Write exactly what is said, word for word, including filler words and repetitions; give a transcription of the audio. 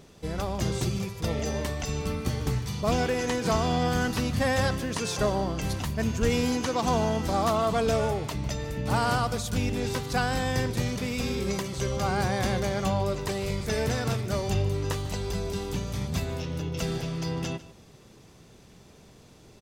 On the seafloor, but in his arms he captures the storms and dreams of a home far below. Ah, the sweetness of time to beings and rhyme and all the things that ever know.